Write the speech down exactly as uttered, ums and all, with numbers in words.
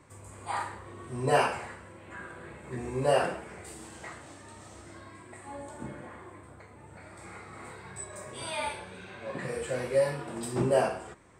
Nap. Nap. Okay, try again. Nap.